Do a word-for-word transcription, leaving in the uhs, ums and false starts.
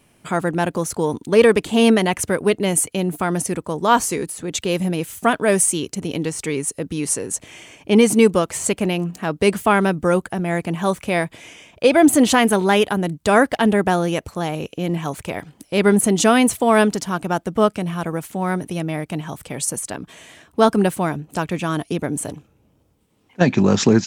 Harvard Medical School, later became an expert witness in pharmaceutical lawsuits, which gave him a front-row seat to the industry's abuses. In his new book, Sickening: How Big Pharma Broke American Healthcare, Abramson shines a light on the dark underbelly at play in healthcare. Abramson joins Forum to talk about the book and how to reform the American healthcare system. Welcome to Forum, Doctor John Abramson. Thank you, Leslie. It's